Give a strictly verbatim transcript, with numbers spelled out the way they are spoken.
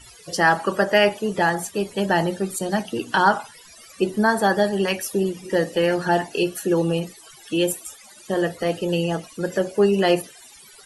अच्छा, आपको पता है कि डांस के इतने बेनिफिट्स हैं ना कि आप इतना ज़्यादा रिलैक्स फील करते हो हर एक फ्लो में कि ऐसा लगता है कि नहीं अब मतलब कोई लाइफ